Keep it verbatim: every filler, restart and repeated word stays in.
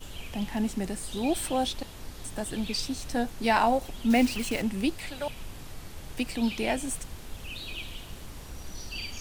dann kann ich mir das so vorstellen, dass in Geschichte ja auch menschliche Entwicklung, Entwicklung der Systeme